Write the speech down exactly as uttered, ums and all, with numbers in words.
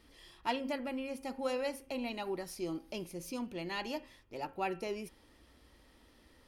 al intervenir este jueves en la inauguración en sesión plenaria de la cuarta edición